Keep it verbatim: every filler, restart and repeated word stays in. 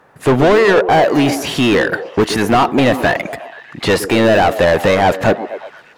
The Warrior, at least here, which does not mean a thing. Just getting that out there. They have put